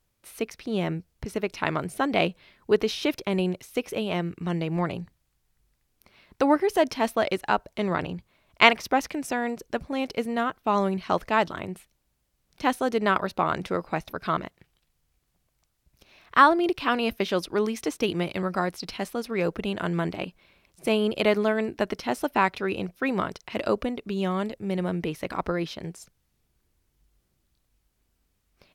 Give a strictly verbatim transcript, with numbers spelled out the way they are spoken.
six p.m. Pacific time on Sunday, with the shift ending six a.m. Monday morning. The worker said Tesla is up and running and expressed concerns the plant is not following health guidelines. Tesla did not respond to a request for comment. Alameda County officials released a statement in regards to Tesla's reopening on Monday, saying it had learned that the Tesla factory in Fremont had opened beyond minimum basic operations.